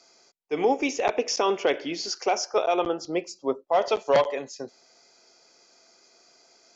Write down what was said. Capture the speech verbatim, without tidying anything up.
The movie's epic soundtrack uses classical elements mixed with parts of rock and synthpop.